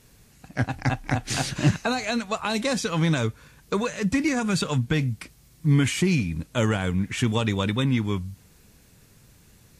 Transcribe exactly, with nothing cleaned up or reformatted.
and, I, and well, I guess, sort of, you know, did you have a sort of big machine around Showaddywaddy when you were